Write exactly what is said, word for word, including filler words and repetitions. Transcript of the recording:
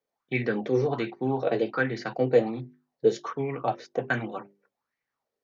Il donne toujours des cours à l'école de sa compagnie, The School of Steppenwolf.